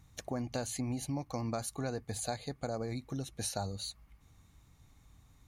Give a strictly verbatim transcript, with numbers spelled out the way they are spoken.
Cuenta asimismo con báscula de pesaje para vehículos pesados.